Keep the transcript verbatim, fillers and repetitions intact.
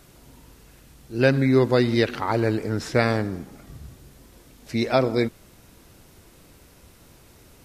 لم يضيق على الإنسان في أرض